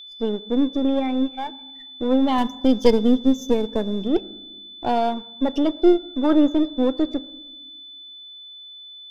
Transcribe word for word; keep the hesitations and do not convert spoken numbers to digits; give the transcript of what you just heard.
Sweeping के लिए आई है, वो मैं आपसे जल्दी ही शेयर करूंगी। आ, मतलब कि वो रीजन हो तो चुका